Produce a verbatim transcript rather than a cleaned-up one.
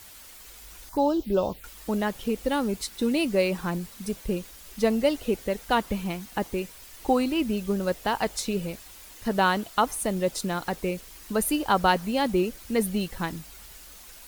ਕੋਲ ਬਲਾਕ ਉਨ੍ਹਾਂ ਖੇਤਰਾਂ ਵਿੱਚ ਚੁਣੇ ਗਏ ਹਨ ਜਿੱਥੇ ਜੰਗਲ ਖੇਤਰ ਘੱਟ ਹੈ ਅਤੇ ਕੋਇਲੇ ਦੀ ਗੁਣਵੱਤਾ ਅੱਛੀ ਹੈ, ਖਦਾਨ ਅਵਸੰਰਚਨਾ ਅਤੇ ਵੱਸੀ ਆਬਾਦੀਆਂ ਦੇ ਨਜ਼ਦੀਕ ਹਨ।